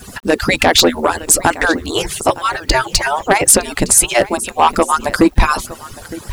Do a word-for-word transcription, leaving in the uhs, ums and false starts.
the creek actually runs underneath a lot of downtown, right? So you can see it when you walk along the creek path.